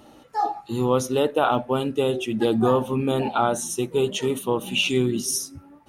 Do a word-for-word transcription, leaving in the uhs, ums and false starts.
He was later appointed to the government as Secretary for Fisheries.